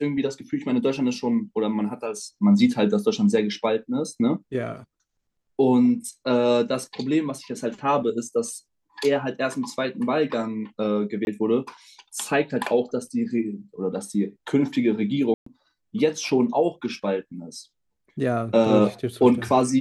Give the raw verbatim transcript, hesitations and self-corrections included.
irgendwie das Gefühl, ich meine, Deutschland ist schon, oder man hat das, man sieht halt, dass Deutschland sehr gespalten ist, ne? Ja. Und äh, das Problem, was ich jetzt halt habe, ist, dass er halt erst im zweiten Wahlgang äh, gewählt wurde, zeigt halt auch, dass die Re- oder dass die künftige Regierung jetzt schon auch gespalten ist. Ja, äh, und quasi